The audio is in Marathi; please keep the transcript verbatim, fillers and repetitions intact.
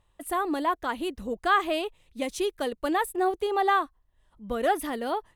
चा मला काही धोका आहे याची कल्पनाच नव्हती मला. बरं झालं